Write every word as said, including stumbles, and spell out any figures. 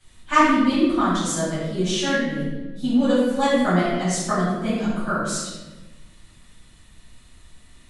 Had he been conscious of it, he assured me, he would have fled from it as from a thing accursed.